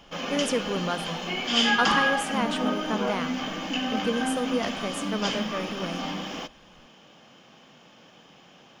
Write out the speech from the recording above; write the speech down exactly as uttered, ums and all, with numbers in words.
Here's your blue muslin. I'll tie your sash when you come down. And giving Sylvia a kiss, her mother hurried away.